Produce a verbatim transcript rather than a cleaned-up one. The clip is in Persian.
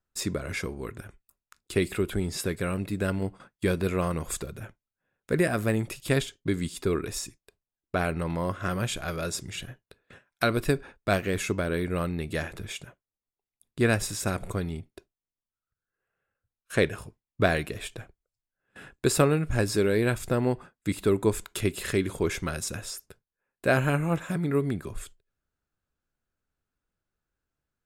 سی براش آوردم. کیک رو تو اینستاگرام دیدم و یاد ران افتادم. ولی اولین تیکش به ویکتور رسید. برنامه همش عوض میشن. البته بقیه‌اش رو برای ران نگه داشتم. یه لحظه صبر کنید. خیلی خوب. برگشتم. به سالن پذیرایی رفتم و ویکتور گفت کیک خیلی خوشمزه است. در هر حال همین رو میگفت.